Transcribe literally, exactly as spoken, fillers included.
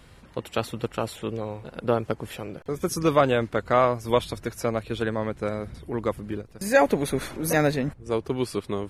od czasu do czasu no, do em pe ków wsiądę. Zdecydowanie em pe ka, zwłaszcza w tych cenach, jeżeli mamy te ulgowe bilety. Z autobusów, z dnia na dzień. Z autobusów, no